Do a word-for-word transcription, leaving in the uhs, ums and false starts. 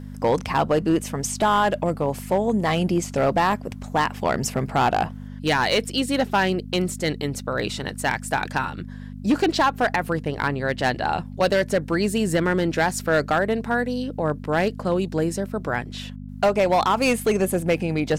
gold cowboy boots from Staud, or go full nineties throwback with platforms from Prada. Yeah, it's easy to find instant inspiration at Saks dot com. You can shop for everything on your agenda, whether it's a breezy Zimmermann dress for a garden party or a bright Chloe blazer for brunch. Okay, well, obviously this is making me just